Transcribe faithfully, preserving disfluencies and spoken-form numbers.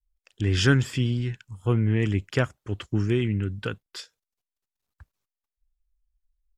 Les jeunes filles remuaient les cartes pour trouver une dot.